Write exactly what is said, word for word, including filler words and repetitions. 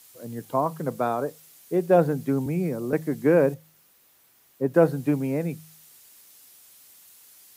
and you're talking about it, it doesn't do me a lick of good. It doesn't do me any